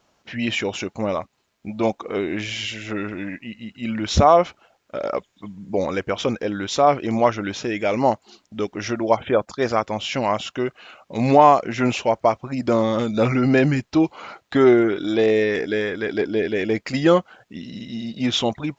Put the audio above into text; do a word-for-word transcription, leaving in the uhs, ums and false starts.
appuyer sur ce point-là. Donc, euh, je, je- ils, ils le savent. euh, bon, les personnes, elles le savent et moi, je le sais également. Donc, je dois faire très attention à ce que moi, je ne sois pas pris dans, dans le même étau que les, les, les, les, les- les clients. Ils, ils sont pris